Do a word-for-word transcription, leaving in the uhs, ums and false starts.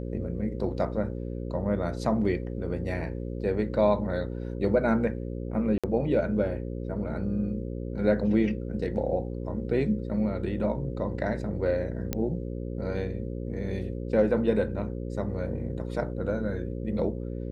thì mình mới tụ tập ra. Còn đây là xong việc rồi về nhà chơi với con. Rồi dù bên anh đi, anh là dù bốn giờ anh về, xong là anh, anh ra công viên, anh chạy bộ khoảng tiếng, xong là đi đón con cái, xong về ăn uống, rồi, rồi chơi trong gia đình thôi, xong rồi đọc sách rồi đó, rồi đi ngủ.